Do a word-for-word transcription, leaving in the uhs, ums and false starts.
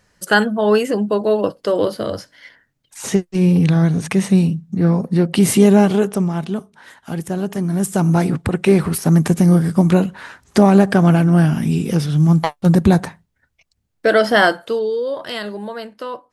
Están hobbies un poco costosos. Sí, la verdad es que sí. Yo, yo quisiera retomarlo. Ahorita lo tengo en stand-by porque justamente tengo que comprar toda la cámara nueva y eso es un montón de plata. Pero, o sea, tú en algún momento